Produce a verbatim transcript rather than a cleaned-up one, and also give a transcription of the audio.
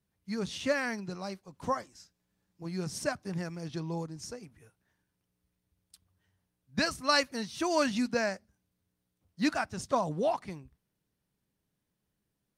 You're sharing the life of Christ when you're accepting him as your Lord and Savior. This life ensures you that you got to start walking